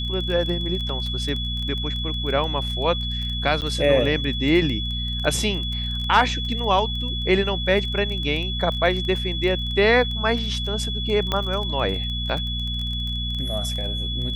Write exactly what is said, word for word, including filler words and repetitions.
do Éder Militão. Se você depois procurar uma foto, caso você é. não lembre dele, assim, acho que no alto ele não perde pra ninguém, capaz de defender até com mais distância do que Manuel Neuer, tá? Nossa, cara, muito